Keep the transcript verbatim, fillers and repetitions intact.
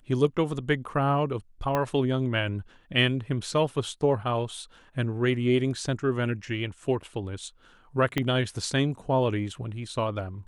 He looked over the big crowd of powerful young men, and, himself a storehouse and radiating center of energy and forcefulness, recognized the same qualities when he saw them.